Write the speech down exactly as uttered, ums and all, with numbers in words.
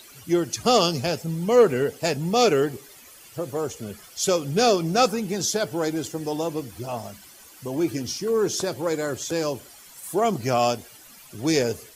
Your tongue hath murder, had muttered perverseness. So no, nothing can separate us from the love of God. But we can sure separate ourselves from God with